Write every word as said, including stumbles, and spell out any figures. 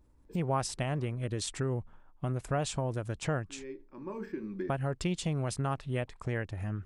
He was standing, it is true, on the threshold of the church, but her teaching was not yet clear to him.